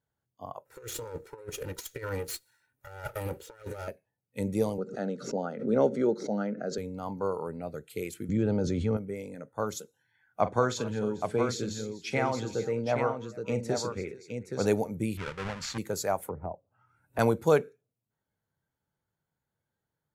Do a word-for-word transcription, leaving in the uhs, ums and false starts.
uh, personal approach and experience uh, and apply that in dealing with any client. We don't view a client as a number or another case. We view them as a human being and a person. A person who a faces person who challenges that they never that they anticipated, never anticipated, or they wouldn't be here. They wouldn't seek us out for help. And we put